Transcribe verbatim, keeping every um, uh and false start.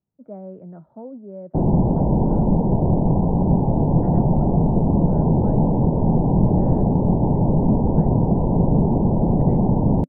day in the whole year by express love. And I want you for a moment to consider a different point of view. And there's two